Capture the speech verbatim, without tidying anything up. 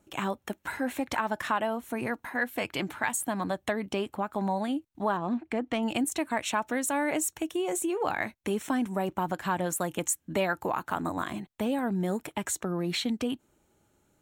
out the perfect avocado for your perfect impress them on the third date guacamole? Well, good thing Instacart shoppers are as picky as you are. They find ripe avocados like it's their guac on the line. They are milk expiration date